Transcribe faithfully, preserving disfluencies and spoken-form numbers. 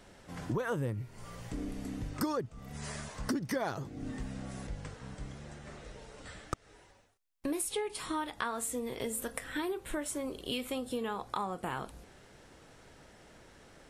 Well then. Good. Good girl. Mister Todd Allison is the kind of person you think you know all about.